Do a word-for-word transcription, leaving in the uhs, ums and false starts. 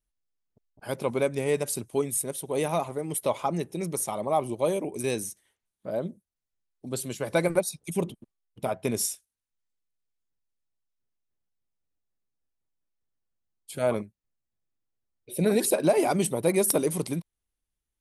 حياة ربنا يا ابني هي نفس البوينتس، نفس اي حاجه حرفيا مستوحاه من التنس، بس على ملعب صغير وازاز. فاهم؟ بس مش محتاجه نفس الايفورت بتاع التنس. فعلا. بس انا نفسي، لا يا عم مش محتاج يسطا الايفورت اللي